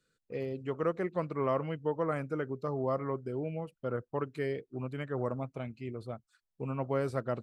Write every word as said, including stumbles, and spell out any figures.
Eh, yo creo que el controlador muy poco a la gente le gusta jugar los de humos, pero es porque uno tiene que jugar más tranquilo, o sea, uno no puede sacar